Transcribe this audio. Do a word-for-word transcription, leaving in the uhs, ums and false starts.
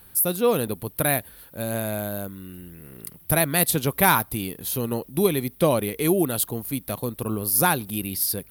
stagione, dopo tre, ehm, tre match giocati sono due le vittorie e una sconfitta contro lo Žalgiris,